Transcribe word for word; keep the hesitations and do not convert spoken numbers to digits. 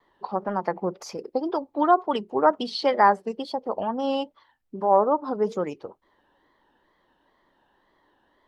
ঘটনাটা ঘটছে, এটা কিন্তু পুরোপুরি পুরো বিশ্বের রাজনীতির সাথে অনেক বড়ভাবে জড়িত।